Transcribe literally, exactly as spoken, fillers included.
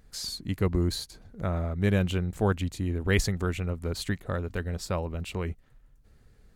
EcoBoost, uh, mid-engine Ford G T, the racing version of the street car that they're going to sell eventually.